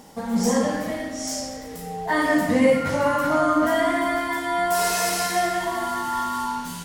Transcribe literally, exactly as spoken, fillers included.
Elephants and a big purple man.